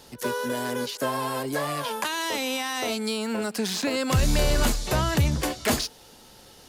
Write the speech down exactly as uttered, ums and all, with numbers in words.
И ты меня мечтаешь. Ай-яй, Нина, ты же мой мелатонин. Как